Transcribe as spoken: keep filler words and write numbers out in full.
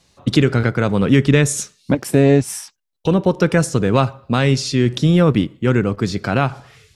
生きる科学ラボのゆうきです。マックスです。このポッドキャストでは毎週金曜日夜ろくじから